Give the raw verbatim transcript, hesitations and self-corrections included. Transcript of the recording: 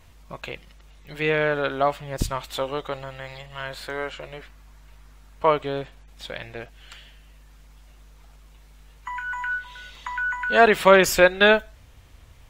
Okay, wir laufen jetzt noch zurück und dann denke ich mal, ist sogar schon die Folge zu Ende. Ja, die Folge ist zu Ende.